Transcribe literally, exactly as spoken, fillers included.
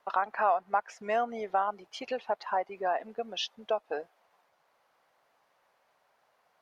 Ranka und Max Mirny waren die Titelverteidiger im gemischten Doppel.